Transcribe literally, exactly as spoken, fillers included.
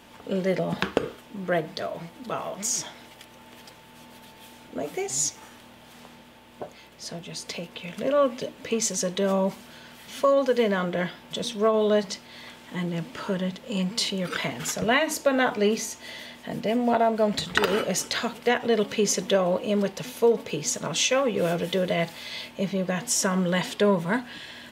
little bread dough balls like this. So just take your little pieces of dough, fold it in under, just roll it, and then put it into your pan. So last but not least, and then what I'm going to do is tuck that little piece of dough in with the full piece, and I'll show you how to do that if you've got some left over.